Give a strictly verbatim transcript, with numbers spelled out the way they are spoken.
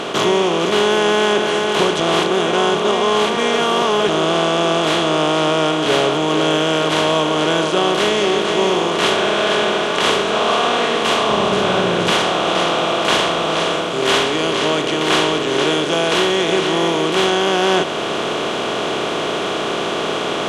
خون کجا مردم بیارن جوون امام رضا میخونه خدای مادر روی خاک مجر غریبونه